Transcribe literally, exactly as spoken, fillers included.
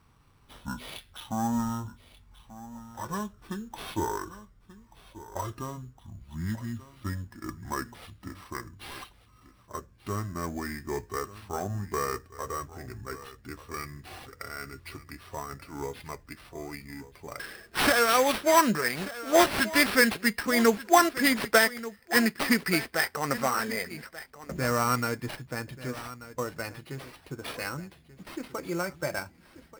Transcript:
is true? I don't think so. I don't really think it makes a difference. I don't know where you got that from, but I don't think it makes a difference, and it should be fine to rotten up before you play. So I was wondering, what's the difference between a one-piece back and a two-piece back on a violin? There are no disadvantages or advantages to the sound. It's just what you like better.